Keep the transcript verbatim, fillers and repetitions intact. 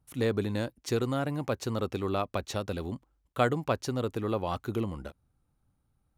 ലേബലിന് ചെറുനാരങ്ങ പച്ച നിറത്തിലുള്ള പശ്ചാത്തലവും കടും പച്ച നിറത്തിലുള്ള വാക്കുകളും ഉണ്ട്.